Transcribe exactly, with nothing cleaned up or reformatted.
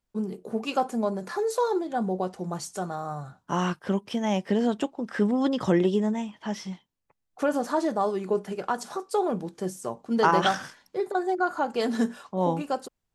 근데 고기 같은 거는 탄수화물이랑 먹어야 더 맛있잖아. 아, 그렇긴 해. 그래서 조금 그 부분이 걸리기는 해, 사실. 그래서 사실 나도 이거 되게 아직 확정을 못했어. 근데 아, 내가 일단 생각하기에는 어. 고기가 좀